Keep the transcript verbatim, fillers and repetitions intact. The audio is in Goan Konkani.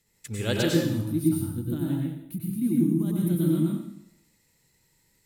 मीराच्या शहादत आहे कितली उर्बा दिता जाणा